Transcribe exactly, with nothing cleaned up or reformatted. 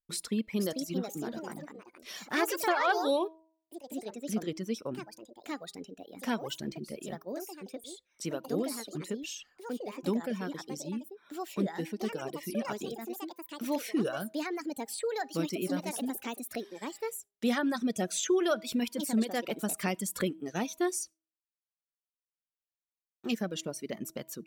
Trieb hinderte sie noch immer daran. »Hast du zwei Euro?« Sie drehte sich, sie drehte sich um. Caro stand hinter ihr. Caro stand hinter ihr. Sie war groß und hübsch. Sie war groß und hübsch, dunkelhaarig wie sie und büffelte gerade für ihr Abi. Wofür? Wir haben nachmittags Schule und ich möchte zu Mittag etwas Kaltes trinken. Reicht das? Wir haben nachmittags Schule und ich möchte zu Mittag etwas Kaltes trinken. Reicht das? Eva beschloss, wieder ins Bett zu gehen.